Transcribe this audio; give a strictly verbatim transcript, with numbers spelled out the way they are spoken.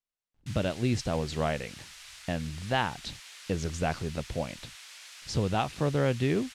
but at least I was writing. And that is exactly the point. So without further ado,